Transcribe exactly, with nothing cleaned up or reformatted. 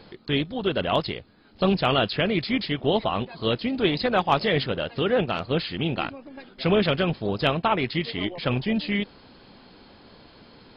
对部队的了解，增强了全力支持国防和军队现代化建设的责任感和使命感。省委省政府将大力支持省军区